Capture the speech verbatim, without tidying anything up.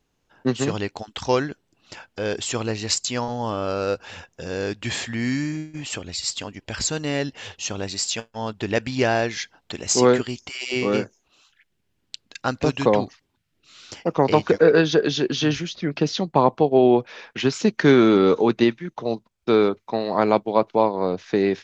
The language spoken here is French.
Mhm. sur les contrôles, euh, sur la gestion euh, euh, du flux, sur la gestion du personnel, sur la gestion de l'habillage, de la Ouais, ouais. sécurité, un peu de D'accord. tout. D'accord. Et Donc, euh, du euh, j'ai j'ai- j'ai juste une question par rapport au. Je sais que au début, quand, euh, quand un laboratoire euh, fait